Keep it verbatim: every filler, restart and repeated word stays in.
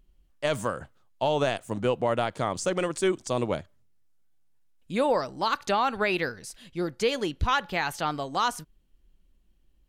ever. All that from Built Bar dot com. Segment number two, it's on the way. You're Locked On Raiders, your daily podcast on the Las